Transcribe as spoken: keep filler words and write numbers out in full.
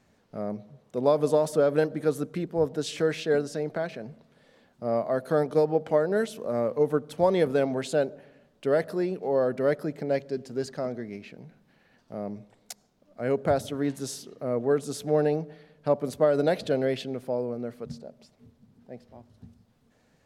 Um, the love is also evident because the people of this church share the same passion. Uh, our current global partners, uh, over twenty of them were sent directly or are directly connected to this congregation. Um, I hope Pastor Reed's this, uh, words this morning help inspire the next generation to follow in their footsteps. Thanks, Bob.